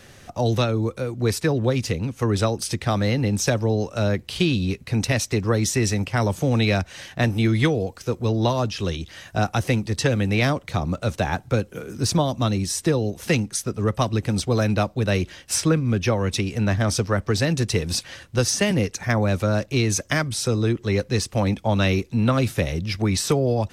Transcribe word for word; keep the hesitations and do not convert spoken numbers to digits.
although uh, we're still waiting for results to come in in several uh, key contested races in California and New York that will largely, uh, I think, determine the outcome of that. But uh, the smart money still thinks that the Republicans will end up with a slim majority in the House of Representatives. The Senate, however, is absolutely at this point on a knife edge. We saw